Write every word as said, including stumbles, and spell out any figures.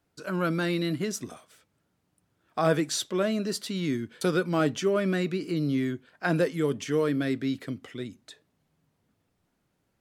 and remain in his love. I have explained this to you so that my joy may be in you and that your joy may be complete.